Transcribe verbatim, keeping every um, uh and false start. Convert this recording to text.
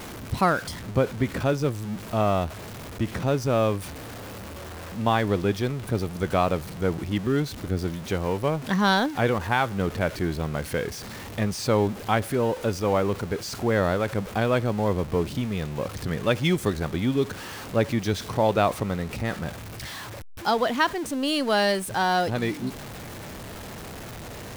part. But because of uh, because of my religion, because of the God of the Hebrews, because of Jehovah, uh-huh. I don't have no tattoos on my face, and so I feel as though I look a bit square. I like a I like a more of a bohemian look to me. Like you, for example, you look like you just crawled out from an encampment. Uh, what happened to me was, uh, honey.